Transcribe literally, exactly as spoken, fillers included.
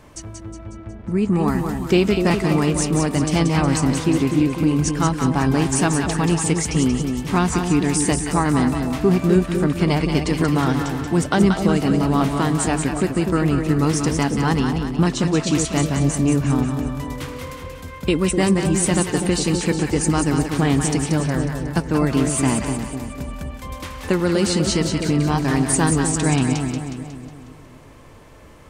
Read more. David Beckham waits more than ten hours in queue to view Queen's coffin by late summer twenty sixteen. Prosecutors said Carmen, who had moved from Connecticut to Vermont, was unemployed and low on funds after quickly burning through most of that money, much of which he spent on his new home. It was then that he set up the fishing trip with his mother with plans to kill her, authorities said. The relationship between mother and son was strained.